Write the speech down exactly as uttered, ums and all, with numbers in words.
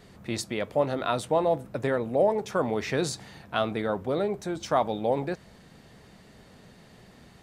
Peace be upon him, as one of their long-term wishes, and they are willing to travel long distance